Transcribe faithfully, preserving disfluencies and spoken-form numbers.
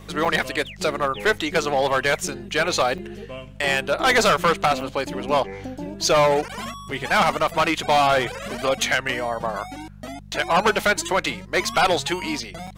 because we only have to get seven hundred fifty because of all of our deaths in Genocide, and uh, I guess our first pacifist playthrough as well. So we can now have enough money to buy the Temmie armor. Te armor defense twenty makes battles too easy.